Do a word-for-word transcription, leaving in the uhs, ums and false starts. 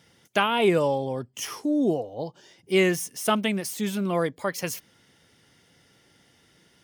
style or tool is something that Suzan-Lori Parks has